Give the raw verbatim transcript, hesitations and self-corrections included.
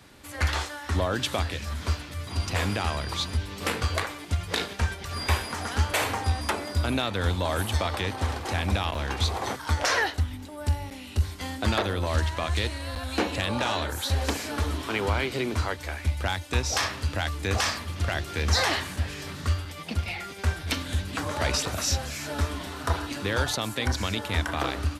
Large bucket, ten dollars. Another large bucket, ten dollars. Another large bucket, ten dollars. Honey, why are you hitting the cart guy? Practice, practice, practice. Get there. Priceless. There are some things money can't buy.